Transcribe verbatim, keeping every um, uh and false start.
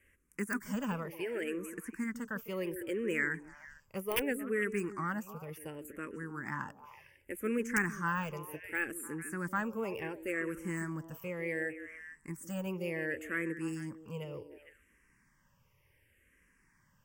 it's okay to have our feelings. It's okay to take our feelings in there, as long as we're being honest with ourselves about where we're at. It's when we try to hide and suppress. And so if I'm going out there with him, with the farrier, and standing there trying to be, you know,